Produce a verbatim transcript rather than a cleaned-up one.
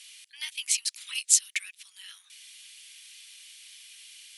Nothing seems quite so dreadful now.